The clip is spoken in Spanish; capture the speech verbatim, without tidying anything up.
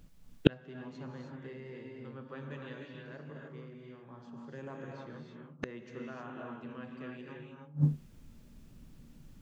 Lastimosamente no me pueden venir a visitar porque mi mamá sufre la presión. De hecho, la, la última vez que vino